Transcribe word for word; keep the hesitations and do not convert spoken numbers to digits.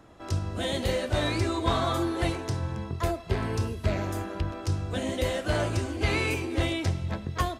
Whenever you want me, I'll be there. Whenever you need me, I'll